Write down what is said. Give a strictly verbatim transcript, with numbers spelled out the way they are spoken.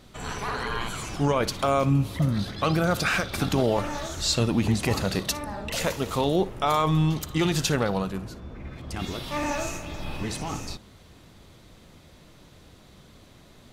Right, um, hmm. I'm gonna have to hack the door so that we can get at it. Technical, um, you'll need to turn around while I do this. Template. Response.